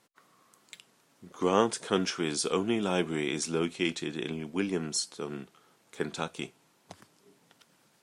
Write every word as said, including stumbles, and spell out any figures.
Grant County's only library is located in Williamston, Kentucky.